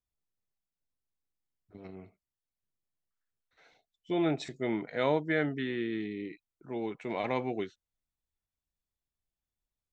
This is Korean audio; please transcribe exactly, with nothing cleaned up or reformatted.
음, 숙소는 지금 에어비앤비로 좀 알아보고 있,